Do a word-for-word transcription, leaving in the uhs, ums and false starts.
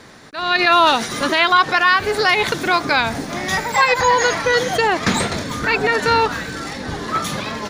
Oh joh, dat hele apparaat is leeggetrokken. vijfhonderd punten. Kijk nou toch.